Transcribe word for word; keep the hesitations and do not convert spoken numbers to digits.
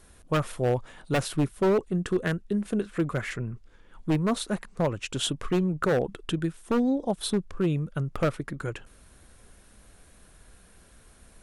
Wherefore, lest we fall into an infinite regression, we must acknowledge the Supreme God to be full of supreme and perfect good.